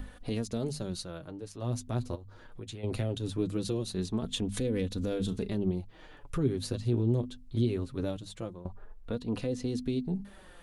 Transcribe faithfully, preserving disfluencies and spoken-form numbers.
He has done so, sir, and this last battle, which he encounters with resources much inferior to those of the enemy, proves that he will not yield without a struggle. But in case he is beaten,